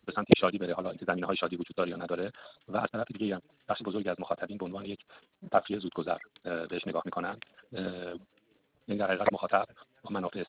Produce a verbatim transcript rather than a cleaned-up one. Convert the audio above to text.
به سمت شادی بره، حالا اینکه زمینه‌های شادی وجود داره یا نداره. و از طرف دیگه هم بخش بزرگی از مخاطبین به عنوان یک تفریح زودگذر بهش نگاه میکنن. این در حقیقت مخاطب با منافع